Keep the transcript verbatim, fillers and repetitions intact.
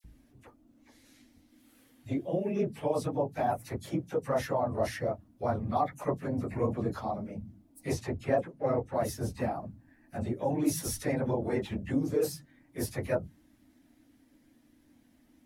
The only plausible path to keep the pressure on Russia while not crippling the global economy is to get oil prices down. And the only sustainable way to do this is to get